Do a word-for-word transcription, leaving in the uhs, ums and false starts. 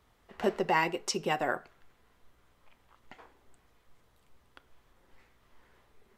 put the bag together.